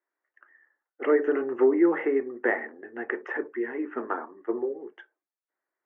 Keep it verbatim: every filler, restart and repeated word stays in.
Roeddwn yn fwy o hen ben nag y tybiai fy mam fy mod.